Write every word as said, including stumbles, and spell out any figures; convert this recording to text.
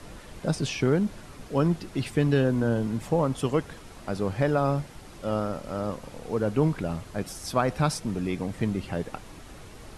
Das ist schön und ich finde ein Vor und Zurück, also heller äh, äh, oder dunkler als Zwei-Tasten-Belegung finde ich halt